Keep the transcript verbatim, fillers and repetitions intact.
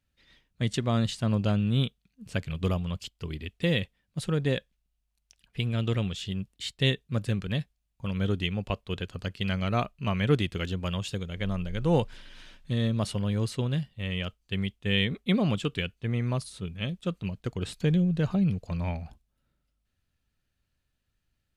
まあ、一番下の段にさっきのドラムのキットを入れて、まあ、それでフィンガードラム し, して、まあ、全部ね、このメロディーもパッドで叩きながら、まあ、メロディーとか順番に押していくだけなんだけど、えー、まあその様子をね、えー、やってみて、今もちょっとやってみますね。ちょっと待って、これステレオで入るのかな？